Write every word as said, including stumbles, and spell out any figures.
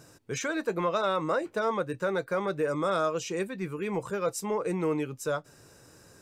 ושואלת הגמרא, מה איתם דתנא קמא דאמר שעבד עברי מוכר עצמו אינו נרצע?